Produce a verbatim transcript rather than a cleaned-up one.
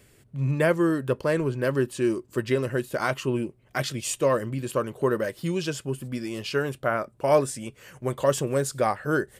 never, the plan was never to, for Jalen Hurts to actually, actually start and be the starting quarterback. He was just supposed to be the insurance policy when Carson Wentz got hurt.